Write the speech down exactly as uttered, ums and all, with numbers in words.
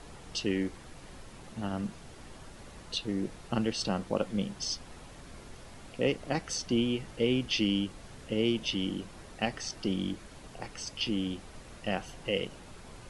to um, to understand what it means. Okay, xd, ag, ag, xd, xg, fa.